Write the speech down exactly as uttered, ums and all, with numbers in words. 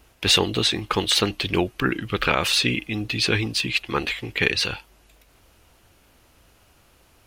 Besonders in Konstantinopel übertraf sie in dieser Hinsicht manchen Kaiser.